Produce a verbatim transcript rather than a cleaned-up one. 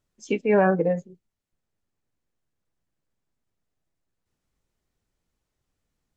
Muchísimas gracias.